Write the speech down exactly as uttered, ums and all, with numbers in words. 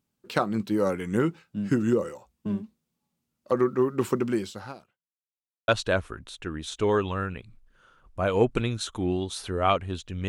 kan inte göra det nu. Mm. Hur gör jag? Mm. Ja, då, då, då får det bli så här. Best efforts to restore learning by opening schools throughout his dominion.